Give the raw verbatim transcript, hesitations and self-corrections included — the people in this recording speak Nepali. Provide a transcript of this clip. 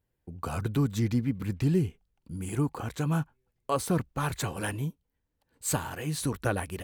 घट्दो जिडिपी वृद्धिले मेरो खर्चमा असर पार्छ होला नि? साह्रै सुर्ता लागिरहेछ।